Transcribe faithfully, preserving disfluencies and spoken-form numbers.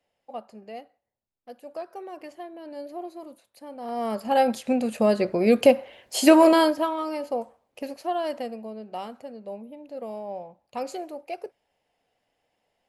것 같은데? 아, 좀 깔끔하게 살면은 서로서로 좋잖아. 사람 기분도 좋아지고. 이렇게 지저분한 상황에서 계속 살아야 되는 거는 나한테는 너무 힘들어. 당신도 깨끗,